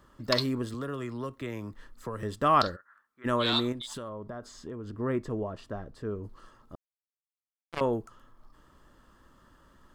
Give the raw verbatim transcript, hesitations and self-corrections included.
that he was literally looking for his daughter. You know what yeah. I mean? So that's it was great to watch that too. Um, so